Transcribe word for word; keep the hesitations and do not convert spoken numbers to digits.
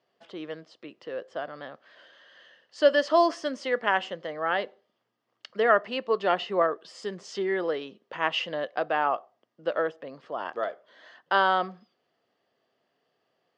to even speak to it, so I don't know. So this whole sincere passion thing, right? There are people, Josh, who are sincerely passionate about the earth being flat. Right. Um,